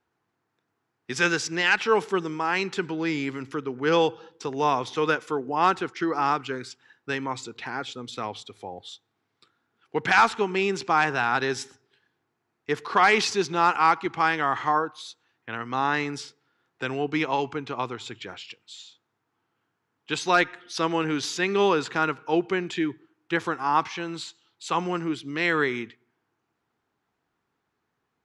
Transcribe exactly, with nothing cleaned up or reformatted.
He says it's natural for the mind to believe and for the will to love, so that for want of true objects, they must attach themselves to false. What Pascal means by that is, if Christ is not occupying our hearts and our minds, then we'll be open to other suggestions. Just like someone who's single is kind of open to different options, someone who's married